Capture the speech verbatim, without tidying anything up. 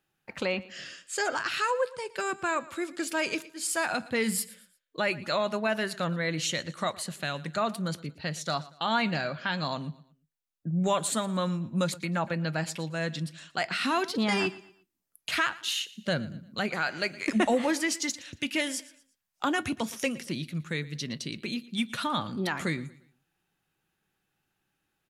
Exactly. So, like, how would they go about proving? Because, like, if the setup is like, oh, the weather's gone really shit, the crops have failed, the gods must be pissed off. I know. Hang on, what someone must be knobbing the Vestal Virgins. Like, how did yeah. they catch them? Like, like, or was this just because? I know people think that you can prove virginity, but you you can't no. prove.